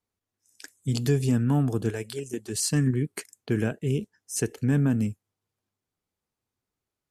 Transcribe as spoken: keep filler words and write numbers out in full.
Il devient membre de la guilde de Saint-Luc de La Haye cette même année.